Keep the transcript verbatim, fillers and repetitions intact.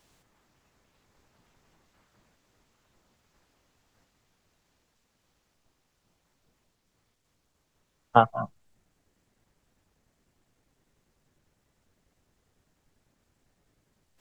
हाँ हाँ।